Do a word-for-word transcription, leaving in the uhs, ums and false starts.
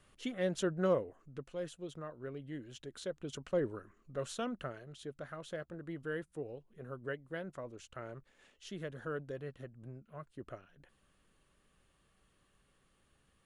She answered no, the place was not really used except as a playroom, though sometimes, if the house happened to be very full, in her great-grandfather's time, she had heard that it had been occupied.